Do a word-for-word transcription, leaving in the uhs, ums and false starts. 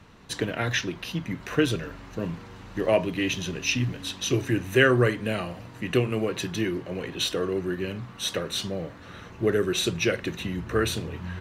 is going to actually keep you prisoner from your obligations and achievements. So if you're there right now, if you don't know what to do, I want you to start over again. Start small, whatever's subjective to you personally.